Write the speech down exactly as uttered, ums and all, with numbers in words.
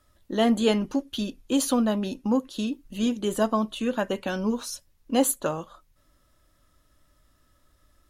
L'indienne Poupie et son ami Moki vivent des aventures avec un ours, Nestor.